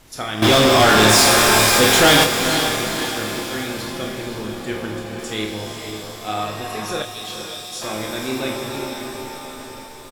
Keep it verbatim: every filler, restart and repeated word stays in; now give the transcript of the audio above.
Time, young artists, the trend brings something a little different to the table. Uh, the things that I mentioned about the song, and I mean, like,